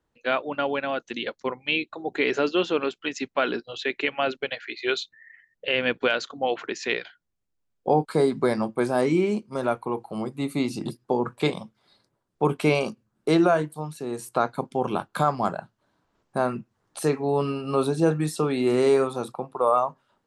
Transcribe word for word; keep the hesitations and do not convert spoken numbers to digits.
tenga una buena batería. Por mí, como que esas dos son los principales. No sé qué más beneficios eh, me puedas como ofrecer. Ok, bueno, pues ahí me la colocó muy difícil. ¿Por qué? Porque el iPhone se destaca por la cámara. O sea, según, no sé si has visto videos, has comprobado,